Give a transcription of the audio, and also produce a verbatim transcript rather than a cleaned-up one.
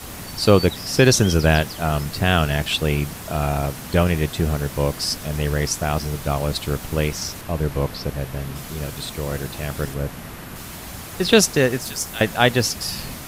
So the citizens of that um, town actually uh, donated two hundred books, and they raised thousands of dollars to replace other books that had been, you know, destroyed or tampered with. It's just, it's just, I, I just,